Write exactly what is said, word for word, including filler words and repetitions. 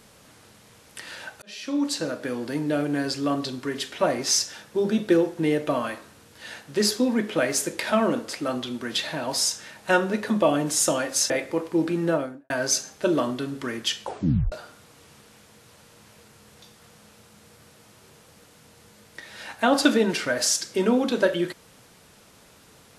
A shorter building known as London Bridge Place will be built nearby. This will replace the current London Bridge House, and the combined sites create what will be known as the London Bridge Quarter. Out of interest, in order that you can